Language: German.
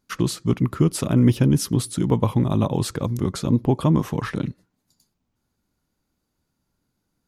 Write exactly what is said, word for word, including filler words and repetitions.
Schluss wird in Kürze einen Mechanismus zur Überwachung aller ausgabenwirksamen Programme vorstellen.